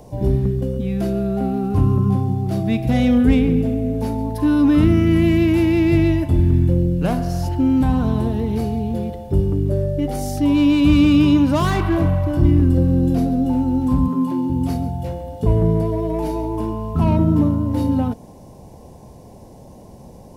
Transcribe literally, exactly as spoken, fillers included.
You became real to me last night. It seems I dreamt of you all, all my life.